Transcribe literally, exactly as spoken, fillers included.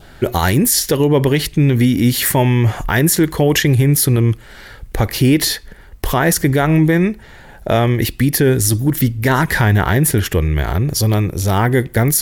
eins darüber berichten, wie ich vom Einzelcoaching hin zu einem Paketpreis gegangen bin. Ich biete so gut wie gar keine Einzelstunden mehr an, sondern sage ganz